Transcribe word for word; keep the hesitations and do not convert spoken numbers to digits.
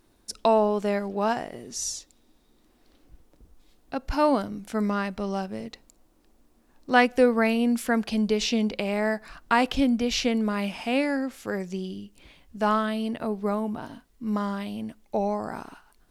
all there was. A poem for my beloved. Like the rain from conditioned air, I condition my hair for thee, thine aroma, mine aura.